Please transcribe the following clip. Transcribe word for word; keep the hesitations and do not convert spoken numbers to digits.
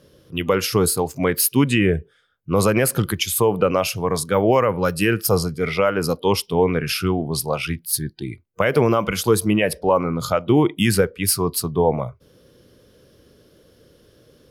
небольшой self-made студии, но за несколько часов до нашего разговора владельца задержали за то, что он решил возложить цветы. Поэтому нам пришлось менять планы на ходу и записываться дома.